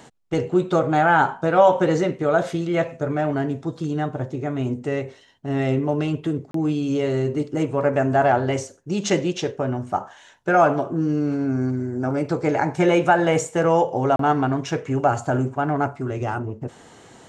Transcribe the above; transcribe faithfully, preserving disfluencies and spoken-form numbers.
per cui tornerà. Però, per esempio, la figlia, che per me è una nipotina praticamente, eh, il momento in cui eh, de- lei vorrebbe andare all'estero, dice, dice e poi non fa. Però il, mo- mm, il momento che anche lei va all'estero o la mamma non c'è più, basta, lui qua non ha più legami.